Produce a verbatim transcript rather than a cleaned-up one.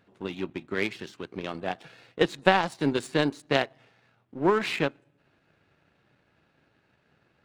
Hopefully you'll be gracious with me on that. It's vast in the sense that worship